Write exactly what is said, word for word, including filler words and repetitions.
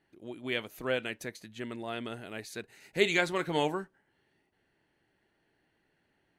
we have a thread, and I texted Jim and Lima, and I said, hey, do you guys want to come over?